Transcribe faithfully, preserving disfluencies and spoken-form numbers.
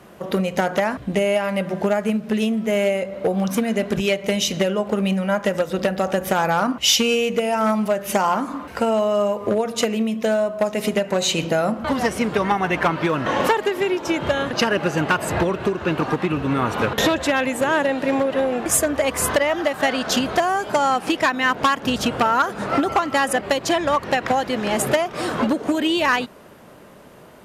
Oportunitatea de a ne bucura din plin de o mulțime de prieteni și de locuri minunate văzute în toată țara și de a învăța că orice limită poate fi depășită. Cum se simte o mamă de campion? Foarte fericită! Ce a reprezentat sportul pentru copilul dumneavoastră? Socializare, în primul rând. Sunt extrem de fericită că fiica mea participă, nu contează pe ce loc pe podium este, bucuria